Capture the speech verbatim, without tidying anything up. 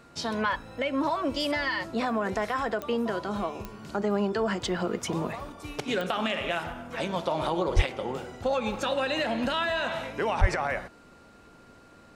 順物，你唔好唔見啊！以後無論大家去到邊度都好，我哋永遠都會係最好嘅姊妹。呢兩包咩嚟㗎？喺我檔口嗰度踢到嘅，破完就係你哋紅太啊！你話係就係啊！